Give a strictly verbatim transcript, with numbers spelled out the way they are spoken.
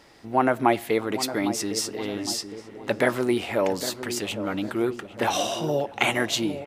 One of my favorite experiences is the Beverly Hills Precision Running Group. The whole energy